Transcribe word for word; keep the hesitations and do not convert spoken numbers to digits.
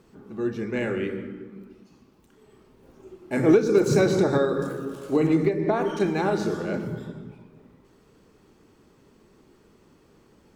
the Virgin Mary. And Elizabeth says to her, when you get back to Nazareth,